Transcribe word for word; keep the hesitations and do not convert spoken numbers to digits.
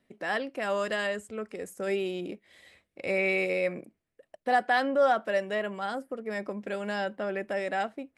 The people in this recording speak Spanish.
y tal, que ahora es lo que estoy eh, tratando de aprender más porque me compré una tableta gráfica